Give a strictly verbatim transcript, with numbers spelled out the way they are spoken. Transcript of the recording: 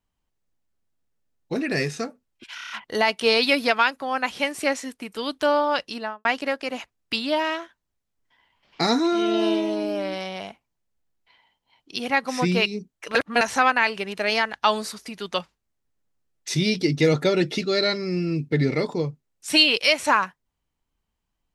¿Cuál era esa? La que ellos llamaban como una agencia de sustituto y la mamá creo que era espía. Ah, eh, y era como que sí, reemplazaban a alguien y traían a un sustituto. sí, que, que los cabros chicos eran pelirrojos. Sí, esa.